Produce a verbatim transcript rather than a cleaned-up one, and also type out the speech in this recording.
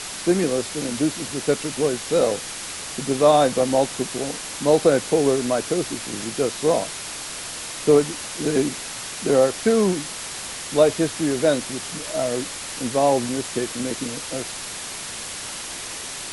stimulus that induces the tetraploid cell to divide by multiple multipolar mitosis, as we just saw. So it, they, there are two life history events which are involved in this case in making us